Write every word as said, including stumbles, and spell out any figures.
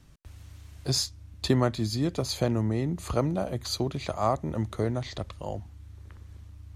Es thematisiert das Phänomen fremder, exotischer Arten im Kölner Stadtraum.